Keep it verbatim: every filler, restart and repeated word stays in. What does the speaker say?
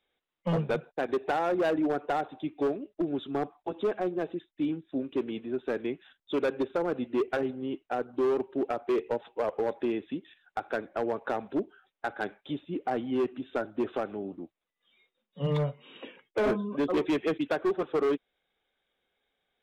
Mm. Ta detalhe alimentasi que com o musma pode ainda sistem fun que me diz assim, so that the sama de aini ador pu ape of O T S akan awan campo akan kisi aye pisan defanudo. Mm. Um, dus if if if itaku for for